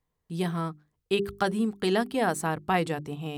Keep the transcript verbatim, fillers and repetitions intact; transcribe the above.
یہاں ایک قدیم قلعہ کے آثار پائے جاتے ہیں ۔